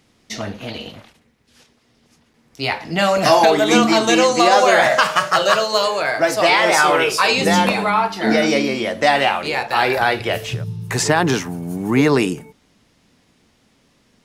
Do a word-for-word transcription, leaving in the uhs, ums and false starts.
to an innie. Yeah, no, no, oh, a little, the, a little the, the lower, a little lower. Right, so that Audi. I used that, to be Roger. Yeah, yeah, yeah, yeah, that Audi. Yeah, that I, I get you. Cassandra's really